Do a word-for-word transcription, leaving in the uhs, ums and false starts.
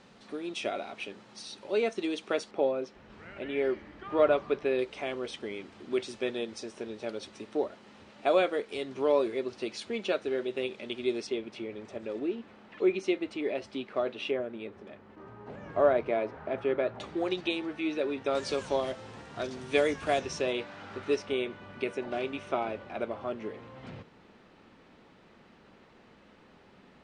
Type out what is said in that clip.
screenshot option. All you have to do is press pause, and you're brought up with the camera screen, which has been in since the Nintendo sixty-four. However, in Brawl, you're able to take screenshots of everything, and you can either save it to your Nintendo Wii, or you can save it to your S D card to share on the internet. Alright guys, after about twenty game reviews that we've done so far, I'm very proud to say that this game gets a ninety-five out of one hundred.